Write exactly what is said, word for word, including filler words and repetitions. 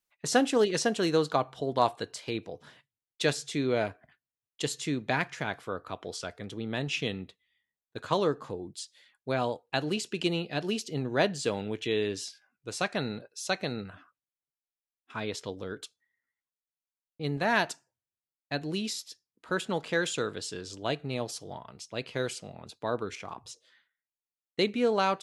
Essentially, essentially, those got pulled off the table. Just to uh, just to backtrack for a couple seconds, we mentioned the color codes. Well, at least beginning, at least in red zone, which is the second second highest alert, in that, at least personal care services like nail salons, like hair salons, barber shops, they'd be allowed